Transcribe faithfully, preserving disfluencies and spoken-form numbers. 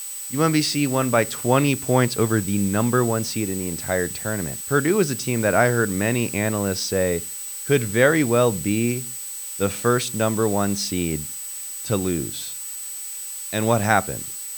U M B C won by twenty points over the number one seed in the entire tournament. Purdue is a team that I heard many analysts say could very well be the first number one seed to lose. And what happened?